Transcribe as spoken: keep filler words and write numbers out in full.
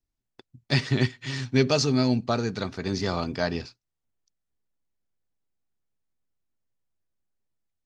De paso me hago un par de transferencias bancarias.